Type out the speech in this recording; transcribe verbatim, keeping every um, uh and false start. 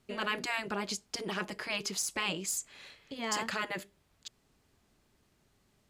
that I'm doing, but I just didn't have the creative space yeah. to kind of